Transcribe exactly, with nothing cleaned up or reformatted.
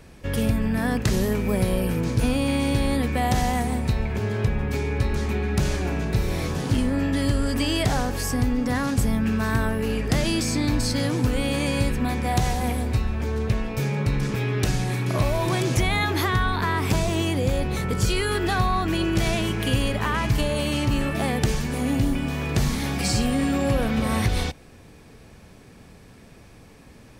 In a good way and in a bad, you knew the ups and downs in my relationship with my dad. Oh, and damn how I hated that you know me naked. I gave you everything, 'cause you were my